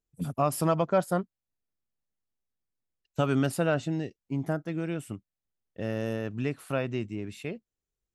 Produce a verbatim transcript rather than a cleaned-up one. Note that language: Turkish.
Aslına bakarsan tabii mesela şimdi internette görüyorsun. Ee, Black Friday diye bir şey.